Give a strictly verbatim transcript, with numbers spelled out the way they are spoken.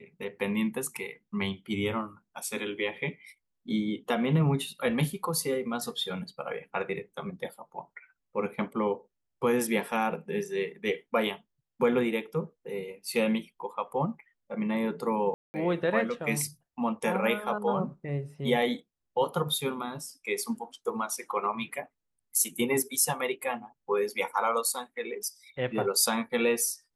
de pendientes que me impidieron hacer el viaje. Y también hay muchos, en México sí hay más opciones para viajar directamente a Japón. Por ejemplo, puedes viajar desde, de, vaya, vuelo directo de Ciudad de México, Japón. También hay otro Uy, vuelo que derecho. es Monterrey, Ah, Japón. ok, Y sí. hay otra opción más que es un poquito más económica. Si tienes visa americana, puedes viajar a Los Ángeles y de Epa. Los Ángeles